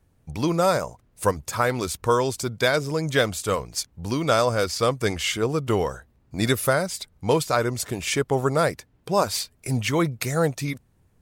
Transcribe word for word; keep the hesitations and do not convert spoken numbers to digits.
Blue Nile. From timeless pearls to dazzling gemstones, Blue Nile has something she'll adore. Need it fast? Most items can ship overnight. Plus, enjoy guaranteed